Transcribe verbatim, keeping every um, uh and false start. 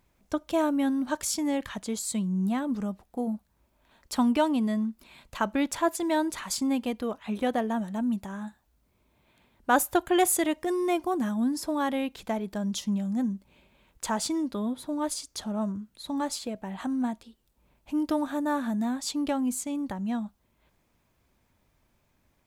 어떻게 하면 확신을 가질 수 있냐 물어보고 정경이는 답을 찾으면 자신에게도 알려달라 말합니다. 마스터 클래스를 끝내고 나온 송아를 기다리던 준영은 자신도 송아씨처럼 송아씨의 말 한마디, 행동 하나하나 신경이 쓰인다며